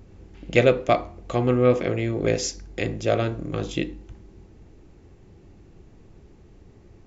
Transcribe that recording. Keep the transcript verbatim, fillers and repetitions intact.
Gallop Park Commonwealth Avenue West and Jalan Masjid